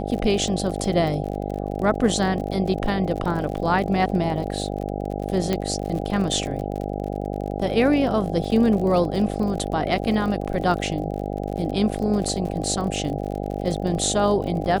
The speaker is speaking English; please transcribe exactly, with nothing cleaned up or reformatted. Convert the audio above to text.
occupations of today represent and depend upon applied mathematics, physics, and chemistry. The area of the human world influenced by economic production and influencing consumption has been so in-depth